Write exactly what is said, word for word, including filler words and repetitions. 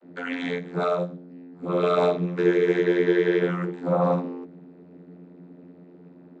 America, America.